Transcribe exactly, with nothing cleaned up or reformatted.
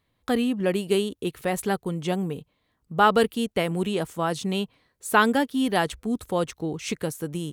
قریب لڑی گئی ایک فیصلہ کن جنگ میں بابر کی تیموری افواج نے سانگا کی راجپوت فوج کو شکست دی۔